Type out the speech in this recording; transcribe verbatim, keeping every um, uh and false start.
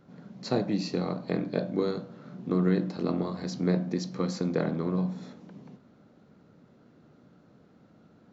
Cai Bixia and Edwy Lyonet Talma has Met This Person that I know of